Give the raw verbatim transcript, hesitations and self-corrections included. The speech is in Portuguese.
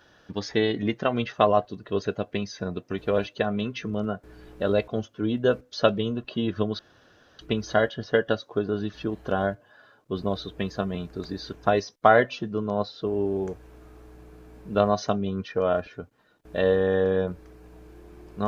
você literalmente falar tudo que você tá pensando, porque eu acho que a mente humana, ela é construída sabendo que vamos pensar certas coisas e filtrar os nossos pensamentos. Isso faz parte do nosso, da nossa mente, eu acho. É...